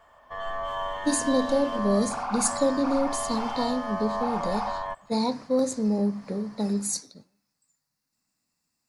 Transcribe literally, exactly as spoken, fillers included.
This method was discontinued some time before the brand was moved to tungsten.